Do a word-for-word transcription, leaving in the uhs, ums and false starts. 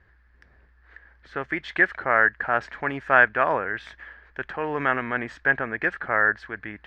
So if each gift card cost twenty-five dollars, the total amount of money spent on the gift cards would be